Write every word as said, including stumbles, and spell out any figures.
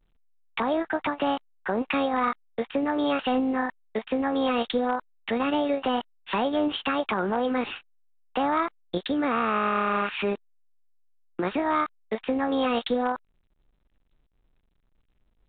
ということで、今回は、宇都宮線の、宇都宮駅を、プラレールで、再現したいと思います。では、行きまーす。まずは、宇都宮駅を、